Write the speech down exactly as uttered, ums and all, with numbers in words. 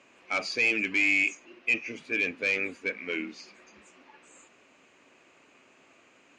I seem to be interested in things that move.